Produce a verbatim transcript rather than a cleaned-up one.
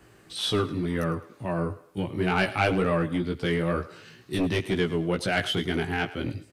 certainly are, are well, I mean, I, I would argue that they are indicative of what's actually going to happen